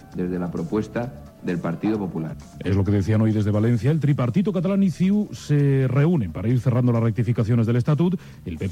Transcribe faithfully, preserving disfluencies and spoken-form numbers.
desde la propuesta del Partido Popular. Es lo que decían hoy desde Valencia. El tripartito catalán y C I U se reúnen para ir cerrando las rectificaciones del Estatut. El P P